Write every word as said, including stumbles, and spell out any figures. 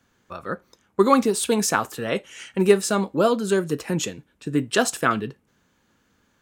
However, we're going to swing south today and give some well-deserved attention to the just-founded